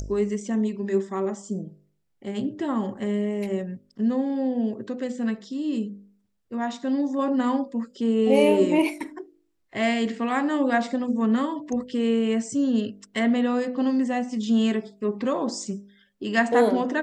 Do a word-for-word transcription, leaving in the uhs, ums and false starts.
Pois esse amigo meu fala assim: é, então, é, não, eu tô pensando aqui, eu acho que eu não vou não, Meu porque Deus. é, ele falou: ah, não, eu acho que eu não vou não, porque assim, é melhor eu economizar esse dinheiro aqui que eu trouxe e gastar com Hum. outra